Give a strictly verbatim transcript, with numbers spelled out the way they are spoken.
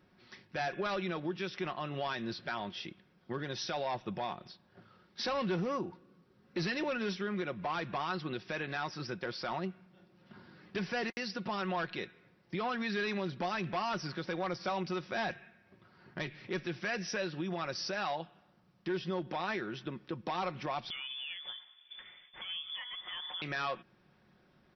that, well, you know, we're just going to unwind this balance sheet. We're going to sell off the bonds. Sell them to who? Is anyone in this room going to buy bonds when the Fed announces that they're selling? The Fed is the bond market. The only reason anyone's buying bonds is because they want to sell them to the Fed. Right? If the Fed says we want to sell, there's no buyers. The, the bottom drops out.